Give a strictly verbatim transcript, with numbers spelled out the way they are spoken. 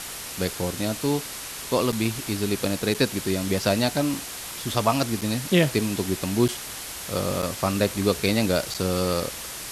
backcourtnya tuh kok lebih easily penetrated gitu, yang biasanya kan susah banget gitu nih yeah. tim untuk ditembus. uh, Van Dijk juga kayaknya nggak se